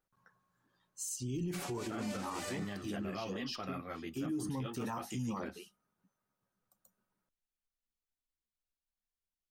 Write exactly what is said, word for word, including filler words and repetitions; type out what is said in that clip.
Si ele for il·luminable i energètic, ele os manterá em ordem.